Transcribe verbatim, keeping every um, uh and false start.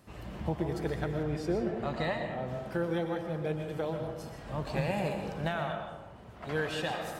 Hoping it's going to come really soon. Okay. Um, currently I'm working on menu development. Okay. Now, you're a chef.